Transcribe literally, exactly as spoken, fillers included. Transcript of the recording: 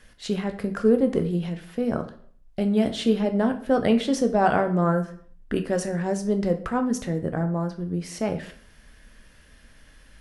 She had concluded that he had failed, and yet she had not felt anxious about Armand because her husband had promised her that Armand would be safe.